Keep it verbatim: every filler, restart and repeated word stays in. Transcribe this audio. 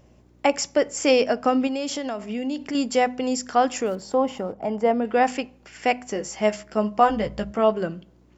Experts say a combination of uniquely Japanese cultural, social and demographic factors have compounded the problem.